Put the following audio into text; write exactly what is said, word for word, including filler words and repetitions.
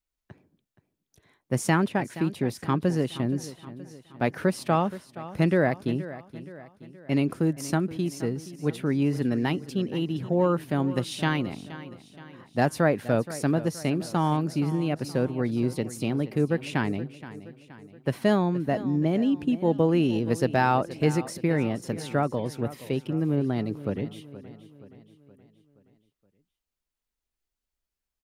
The soundtrack features compositions by Krzysztof Penderecki and includes some pieces which were used in the nineteen eighty horror film The Shining. That's right, folks. Some of the same songs used in the episode were used in Stanley Kubrick's Shining, the film that many people believe is about his experience and struggles with faking the moon landing footage.